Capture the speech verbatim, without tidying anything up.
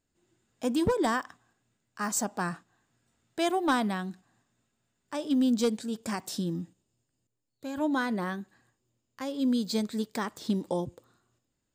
E di wala, asa pa. Pero manang, I immediately cut him. Pero manang, I immediately cut him off